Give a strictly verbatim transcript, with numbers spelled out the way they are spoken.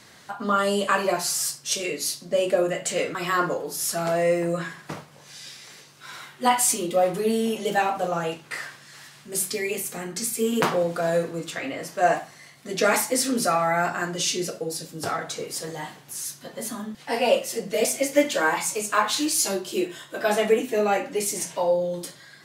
My Adidas shoes, they go with it too. My handballs, so let's see, do I really live out the like mysterious fantasy or go with trainers? But the dress is from Zara and the shoes are also from Zara too, so let's put this on. Okay, so this is the dress. It's actually so cute because I really feel like this is old